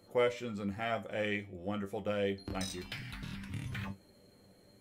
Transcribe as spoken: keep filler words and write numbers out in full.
questions, and have a wonderful day. Thank you.